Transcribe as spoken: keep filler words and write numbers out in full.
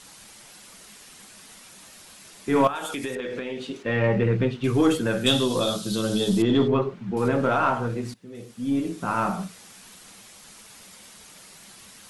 Eu acho que de repente, é, de repente, de rosto, né? Vendo a fisionomia dele, eu vou, vou lembrar, ah, já vi esse filme aqui, ele tava.